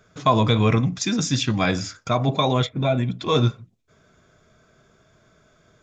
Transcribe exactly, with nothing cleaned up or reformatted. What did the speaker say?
falou que agora eu não preciso assistir mais. Acabou com a lógica do anime todo.